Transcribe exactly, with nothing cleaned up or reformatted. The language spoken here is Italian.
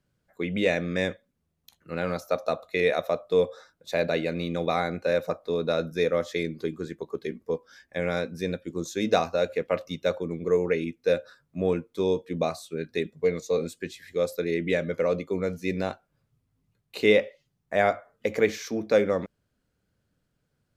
I B M non è una startup che ha fatto, cioè dagli anni novanta, ha fatto da zero a cento in così poco tempo, è un'azienda più consolidata che è partita con un grow rate molto più basso nel tempo. Poi non so nello specifico la storia di I B M, però dico un'azienda che è, è cresciuta in una